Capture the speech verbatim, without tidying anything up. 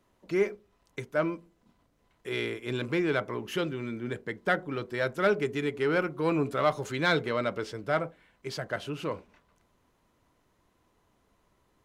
que están eh, en el medio de la producción de un, de un espectáculo teatral que tiene que ver con un trabajo final que van a presentar. ¿Es acaso?